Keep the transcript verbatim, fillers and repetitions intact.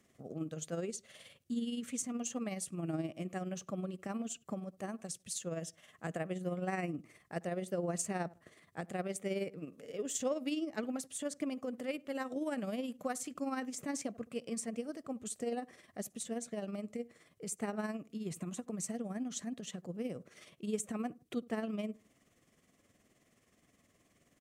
un dos dois, e fixemos o mesmo, non? Entón nos comunicamos como tantas persoas a través do online, a través do WhatsApp, a través de... Eu só vi algunhas persoas que me encontrei pela rúa, non? E quasi con a distancia, porque en Santiago de Compostela as persoas realmente estaban, e estamos a comezar o ano santo xacobeo, e estaban totalmente